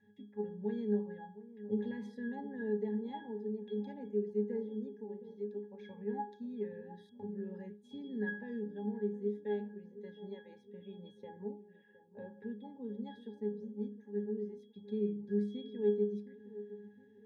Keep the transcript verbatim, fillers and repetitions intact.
pour le Moyen-Orient. Donc la semaine, heu, dernière, Anthony Blinken était aux États-Unis pour une visite au Proche-Orient qui, heu, semblerait-il, n'a pas eu vraiment les effets que les États-Unis avaient espérés initialement. Heu, peut-on revenir sur cette visite? Pouvez-vous nous expliquer les dossiers qui ont été discutés?